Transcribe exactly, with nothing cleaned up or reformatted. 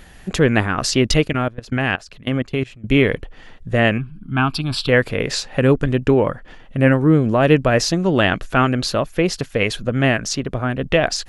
Entering the house, he had taken off his mask and imitation beard. Then, mounting a staircase, had opened a door, and in a room lighted by a single lamp found himself face to face with a man seated behind a desk.